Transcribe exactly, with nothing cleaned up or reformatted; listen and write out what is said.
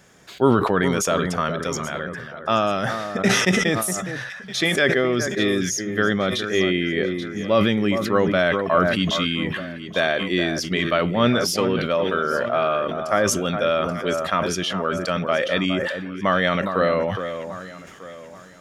We're recording this out of time. It doesn't matter. Uh, it's, Chained Echoes is very much a lovingly throwback R P G that is made by one solo developer, uh, Matthias Linda, with composition work done by Eddie Mariana Crow.